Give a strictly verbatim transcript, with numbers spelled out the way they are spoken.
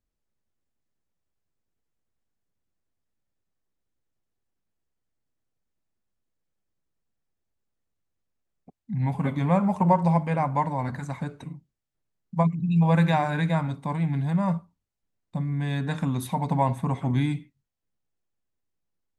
المخرج لا، المخرج برضه حب يلعب برضه على كذا حتة. بعد كده هو رجع رجع من الطريق من هنا، قام داخل لأصحابه، طبعا فرحوا بيه.